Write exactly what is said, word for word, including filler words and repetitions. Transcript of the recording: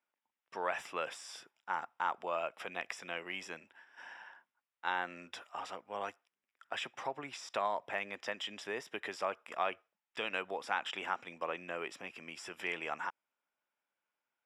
breathless at, at work for next to no reason. And I was like, well, I I should probably start paying attention to this, because I, I don't know what's actually happening, but I know it's making me severely unhappy.